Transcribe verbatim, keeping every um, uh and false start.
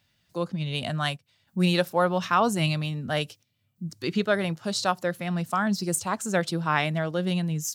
school community. And like, we need affordable housing. I mean, like people are getting pushed off their family farms because taxes are too high and they're living in these